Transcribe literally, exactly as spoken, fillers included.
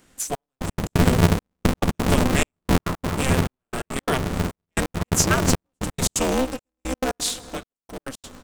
It's not sold in the U S, but of course,